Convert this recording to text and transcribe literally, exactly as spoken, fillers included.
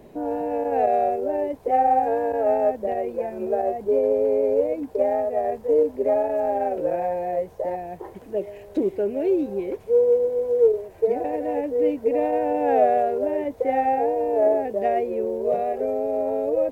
Так, тут оно и есть. Я разыгралась, даю ворот.